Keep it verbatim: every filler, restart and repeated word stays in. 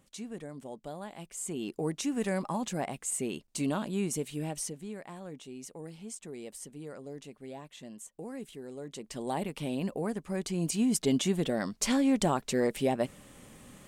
Juvederm Volbella X C or Juvederm Ultra X C. Do not use if you have severe allergies or a history of severe allergic reactions, or if you're allergic to lidocaine or the proteins used in Juvederm. Tell your doctor if you have a